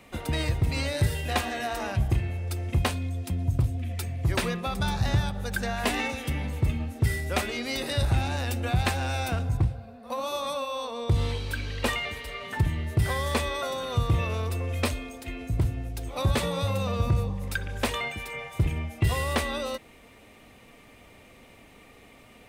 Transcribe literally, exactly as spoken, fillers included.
You whip up my appetite. Don't leave me here high and dry. Oh, oh, oh, oh.